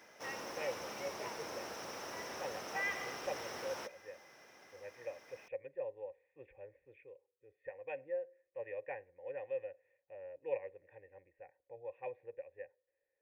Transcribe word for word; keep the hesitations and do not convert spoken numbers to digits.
在我说话之前，看了他从上面的表现，我才知道这什么叫做四传四射，就想了半天到底要干什么。我想问问，呃，骆老师怎么看这场比赛，包括哈弗茨的表现？